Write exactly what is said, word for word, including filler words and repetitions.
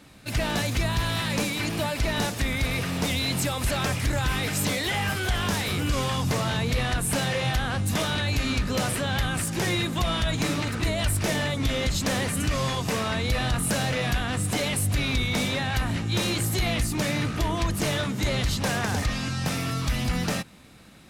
Только ты, идем за край вселенной. Новая заря, твои глаза скрывают бесконечность. Новая заря, здесь ты и я, и здесь мы будем вечно.